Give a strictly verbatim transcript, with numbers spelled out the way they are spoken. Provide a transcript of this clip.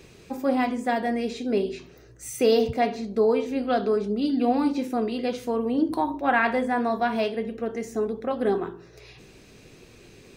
Foi realizada neste mês. Cerca de dois vírgula dois milhões de famílias foram incorporadas à nova regra de proteção do programa.